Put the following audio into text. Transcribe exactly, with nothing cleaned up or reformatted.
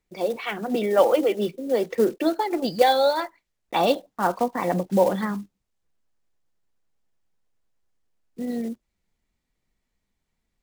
thấy hàng nó bị lỗi bởi vì cái người thử trước á, nó bị dơ á. Đấy, họ có phải là bực bội không? Ừ.